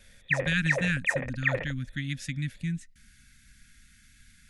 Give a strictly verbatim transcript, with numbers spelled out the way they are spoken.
As bad as that, said the doctor with grave significance.